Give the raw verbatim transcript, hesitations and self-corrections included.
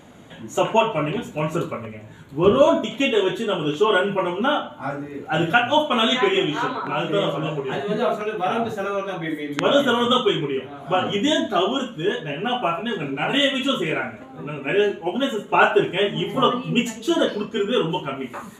Support பண்ணுங்க, sponsor பண்ணுங்க. வெறும் டிக்கெட்டை வச்சு நம்ம இந்த ஷோ ரன் பண்ணோம்னா அது அது கட் ஆஃப் பண்ணாலே பெரிய விஷயம். அதுதான் சொல்ல முடியும். அது வந்து அவசர வரவு செலவு தான் போய் முடியும். வரவு செலவு தான் போய் முடியும். பட் இதே தவிர்த்து நான் என்ன பார்த்தேன்னா நிறைய விஷயம் செய்யறாங்க. நிறைய ஆர்கனைசர்ஸ் பார்த்திருக்கேன். இவ்வளவு மிக்சரை கொடுக்கறதே ரொம்ப கம்மி.